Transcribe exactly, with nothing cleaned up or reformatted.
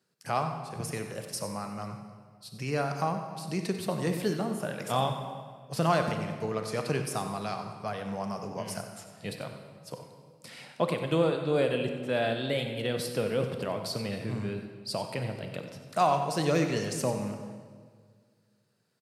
Ja, så vi får se hur det blir efter sommaren. Men, så, det, ja, så det är typ sånt. Jag är frilansare liksom. Ja. Och sen har jag pengar i ett bolag så jag tar ut samma lön varje månad oavsett. Just det. Så. Okej, men då, då är det lite längre och större uppdrag som är huvudsaken helt enkelt. Ja, och så gör jag ju grejer som